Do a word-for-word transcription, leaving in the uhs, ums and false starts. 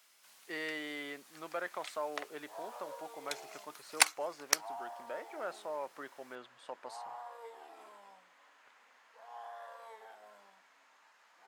E no Better Call Saul ele conta um pouco mais do que aconteceu pós-evento do Breaking Bad ou é só prequel mesmo, só passando?